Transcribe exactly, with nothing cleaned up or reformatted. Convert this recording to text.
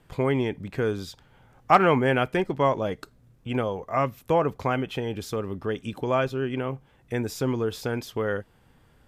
poignant because, I don't know, man, I think about like, you know, I've thought of climate change as sort of a great equalizer, you know, in the similar sense where